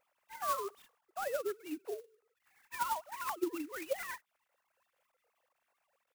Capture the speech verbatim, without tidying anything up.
Ouch! By other people! How, how do we react?